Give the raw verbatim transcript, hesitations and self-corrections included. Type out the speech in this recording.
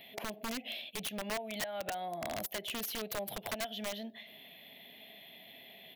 contenu, et du moment où il a ben, un statut aussi auto-entrepreneur, j'imagine.